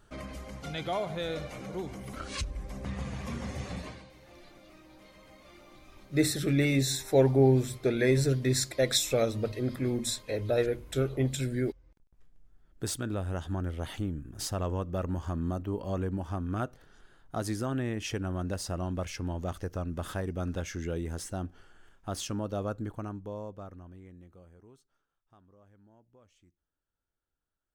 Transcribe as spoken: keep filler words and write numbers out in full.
نگاه روز. This release forgoes the Laserdisc extras but includes a director interview. بسم الله الرحمن الرحیم. صلوات بر محمد و آل محمد. عزیزان شنونده سلام بر شما، وقتتان بخیر. بنده شجاعی هستم. از شما دعوت میکنم با برنامه نگاه روز همراه ما باشید.